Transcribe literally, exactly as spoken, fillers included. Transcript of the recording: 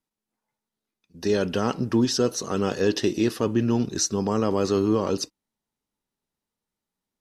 Der Datendurchsatz einer L T E-Verbindung ist normalerweise höher als